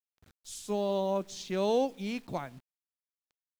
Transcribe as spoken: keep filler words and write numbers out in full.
所求以管，